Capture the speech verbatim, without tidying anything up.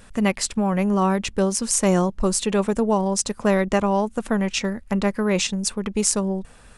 The next morning large bills of sale posted over the walls declared that all the furniture and decorations were to be sold.